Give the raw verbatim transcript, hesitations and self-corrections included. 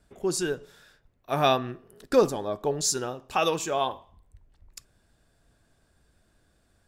或是、嗯、各种的公司呢，它都需要